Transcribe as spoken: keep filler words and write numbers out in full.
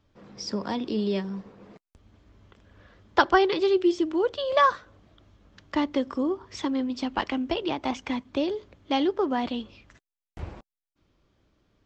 Soal Ilya. Tak payah nak jadi busybody lah, kataku sambil mencapakkan beg di atas katil lalu berbaring.